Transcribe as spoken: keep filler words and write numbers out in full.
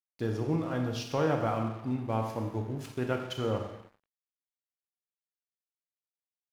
Der Sohn eines Steuerbeamten war von Beruf Redakteur.